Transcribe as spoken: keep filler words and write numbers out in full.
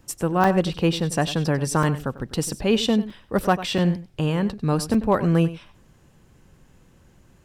The live education sessions are designed for participation, reflection, and, most importantly,